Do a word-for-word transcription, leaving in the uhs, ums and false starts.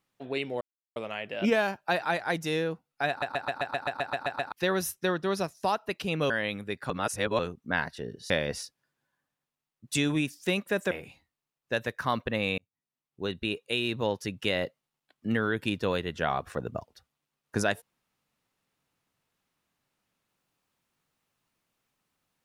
way more than I did. Yeah, I, I, I do. I, I, I, I, I, I, there was there there was a thought that came over during the Komatsu matches. Case. Do we think that the that the company would be able to get Naruki Doi a job for the belt? Because I